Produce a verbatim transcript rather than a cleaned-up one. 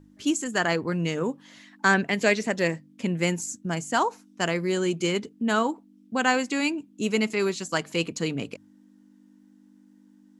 pieces that I were new. Um, and so I just had to convince myself that I really did know what I was doing, even if it was just like fake it till you make it.